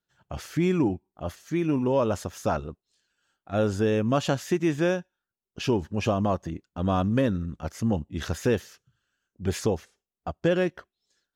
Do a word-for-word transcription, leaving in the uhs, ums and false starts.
אפילו, אפילו לא על הספסל. אז uh, מה שעשיתי זה, שוב, כמו שאמרתי, המאמן עצמו ייחשף בסוף הפרק,